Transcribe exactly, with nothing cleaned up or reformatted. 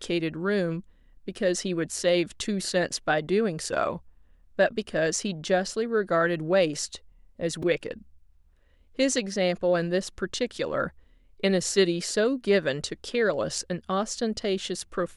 dedicated room because he would save two cents by doing so, but because he justly regarded waste as wicked. His example in this particular, in a city so given to careless and ostentatious profanity,